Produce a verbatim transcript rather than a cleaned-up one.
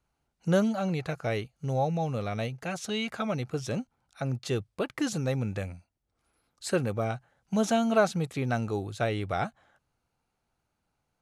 नों आंनि थाखाय न'आव मावनो लानाय गासै खामानिफोरजों आं जोबोद गोजोन्नाय मोनदों। सोरनोबा मोजां राजमिस्त्री नांगौ जायोबा